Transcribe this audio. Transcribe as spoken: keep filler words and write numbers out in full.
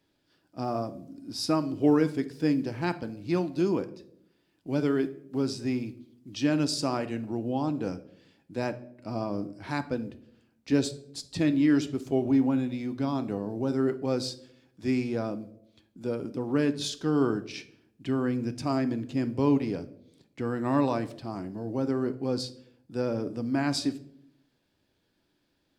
uh, some horrific thing to happen, he'll do it. Whether it was the genocide in Rwanda that uh, happened just ten years before we went into Uganda, or whether it was the, um, the, the Red Scourge during the time in Cambodia, during our lifetime, or whether it was the, the massive